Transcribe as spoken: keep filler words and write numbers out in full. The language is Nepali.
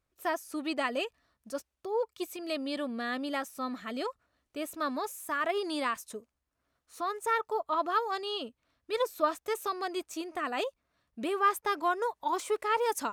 कच्चा सुविधाले जस्तो किसिमले मेरो मामिला सम्हाल्यो त्यसमा म साह्रै निराश छु। सञ्चारको अभाव अनि मेरो स्वास्थ्यसम्बन्धी चिन्तालाई बेवास्ता गर्नु अस्वीकार्य छ।